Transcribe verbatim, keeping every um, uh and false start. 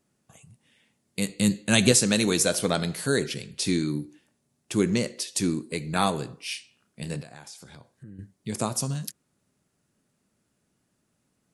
And, and, and I guess in many ways, that's what I'm encouraging, to, to admit, to acknowledge, and then to ask for help. Hmm. Your thoughts on that?